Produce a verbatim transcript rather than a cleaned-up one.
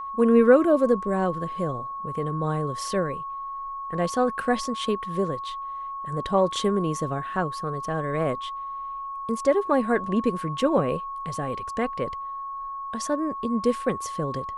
When we rode over the brow of the hill within a mile of Surrey, and I saw the crescent-shaped village and the tall chimneys of our house on its outer edge, instead of my heart leaping for joy, as I had expected, a sudden indifference filled it.